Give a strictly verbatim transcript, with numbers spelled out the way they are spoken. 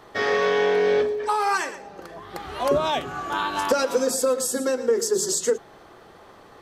All right. It's time for this song, Cement Mix. It's a strip.